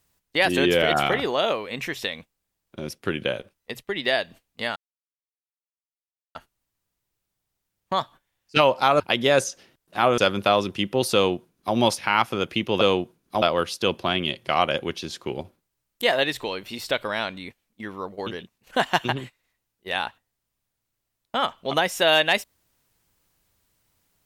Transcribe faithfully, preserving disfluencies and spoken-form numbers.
Yeah, so it's, yeah. it's pretty low. Interesting. It's pretty dead. It's pretty dead. Yeah. Huh. So out of, I guess, out of seven thousand people, so almost half of the people though that were still playing it got it, which is cool. Yeah, that is cool. If you stuck around, you you're rewarded. Mm-hmm. Yeah. Oh, well, nice, uh, nice.